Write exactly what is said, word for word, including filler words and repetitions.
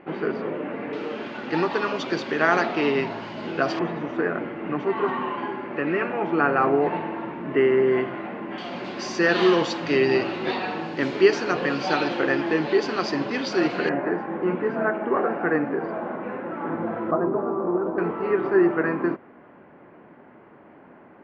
Eso, que no tenemos que esperar a que las cosas sucedan. Nosotros tenemos la labor de ser los que empiecen a pensar diferente, empiecen a sentirse diferentes y empiecen a actuar diferentes. Para entonces poder sentirse diferentes